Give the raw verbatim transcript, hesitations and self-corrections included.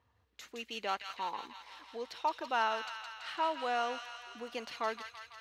tweepy dot com. We'll talk about how well we can target